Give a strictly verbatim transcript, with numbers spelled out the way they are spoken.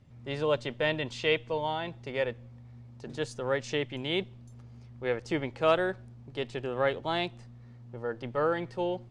These will let you bend and shape the line to get it to just the right shape you need. We have a tubing cutter, get you to the right length. We have our deburring tool.